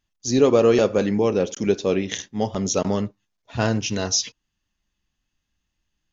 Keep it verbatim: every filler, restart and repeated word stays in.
زیرا برای اولین بار در طول تاریخ ما همزمان پنج نسل